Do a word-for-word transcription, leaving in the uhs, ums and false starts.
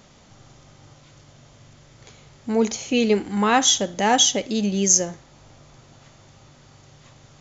мультфильм маша даша и лиза